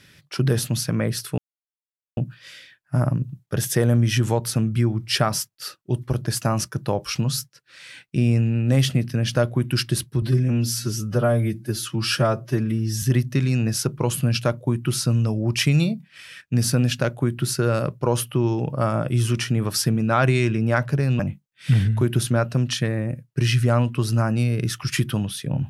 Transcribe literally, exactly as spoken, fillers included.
чудесно семейство. А, през целия ми живот съм бил част от протестантската общност и днешните неща, които ще споделим с драгите слушатели и зрители, не са просто неща, които са научени, не са неща, които са просто а, изучени в семинария или някъде, но не. Mm-hmm. Които смятам, че преживяното знание е изключително силно.